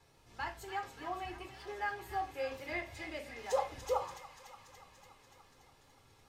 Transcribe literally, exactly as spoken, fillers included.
맞춤형 요메이트 킬랑 수업 데이트를 준비했습니다.